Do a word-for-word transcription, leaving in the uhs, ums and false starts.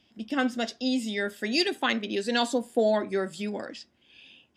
becomes much easier for you to find videos and also for your viewers.